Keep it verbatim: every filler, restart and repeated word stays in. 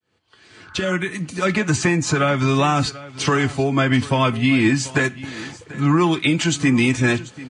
Jared, I get the sense that over the last three or four, maybe five years, that the real interest in the internet